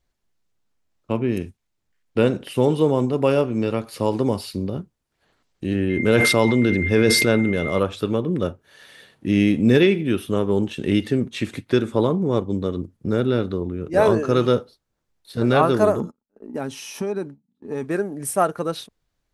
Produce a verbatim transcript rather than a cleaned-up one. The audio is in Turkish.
Tabii. Ben son zamanda bayağı bir merak saldım aslında. Ee, merak saldım dedim, heveslendim yani araştırmadım da. Ee, nereye gidiyorsun abi onun için? Eğitim çiftlikleri falan mı var bunların? Nerelerde oluyor? Ya Yani Ankara'da sen nerede Ankara buldun? yani şöyle e, benim lise arkadaşım